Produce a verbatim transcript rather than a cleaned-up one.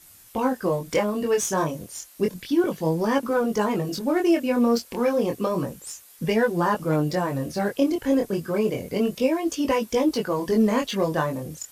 Sparkle down to a science with beautiful lab-grown diamonds worthy of your most brilliant moments. Their lab-grown diamonds are independently graded and guaranteed identical to natural diamonds.